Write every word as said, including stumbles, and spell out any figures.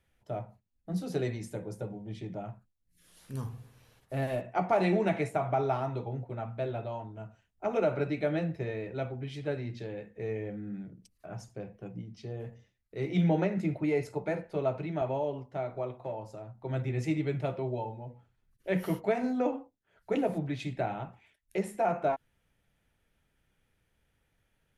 Ta. Non so se l'hai vista questa pubblicità. No. Eh, appare una che sta ballando, comunque una bella donna. Allora praticamente la pubblicità dice, ehm, aspetta, dice eh, il momento in cui hai scoperto la prima volta qualcosa, come a dire, sei diventato uomo. Ecco, quello, quella pubblicità è stata